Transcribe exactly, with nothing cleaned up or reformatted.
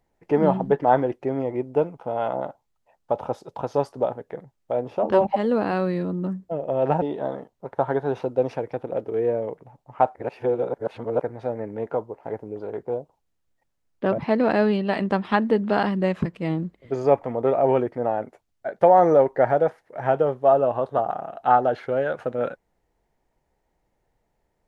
الكيمياء، مم. وحبيت معامل الكيمياء جدا، ف فاتخصصت بقى في الكيمياء، فان شاء طب الله. حلو قوي والله. آه، آه، ده هي- يعني اكتر حاجات اللي شداني شركات الادويه، وحتى شغلات مثلا الميك اب والحاجات اللي زي كده. طب حلو قوي، لا انت محدد بقى اهدافك يعني. بالظبط، هم دول اول اتنين عندي. طبعا لو كهدف، هدف بقى لو هطلع اعلى شويه، فانا